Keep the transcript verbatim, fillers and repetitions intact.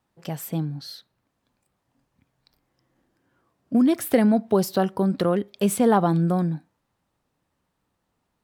que hacemos. Un extremo opuesto al control es el abandono.